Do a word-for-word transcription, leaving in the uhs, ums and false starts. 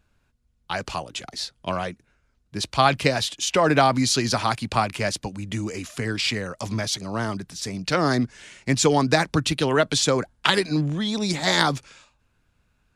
I apologize, all right? This podcast started obviously as a hockey podcast, but we do a fair share of messing around at the same time. And so on that particular episode, I didn't really have